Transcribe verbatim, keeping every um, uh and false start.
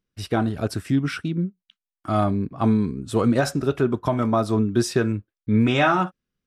ich gar nicht allzu viel beschrieben. Ähm, am, so im ersten Drittel bekommen wir mal so ein bisschen mehr